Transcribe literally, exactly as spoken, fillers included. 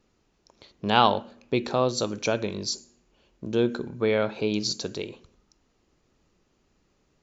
Now, because of dragons, look where he is today.